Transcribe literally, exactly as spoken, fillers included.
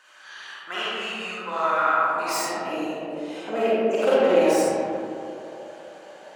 Maybe you are recently, I mean, it could be as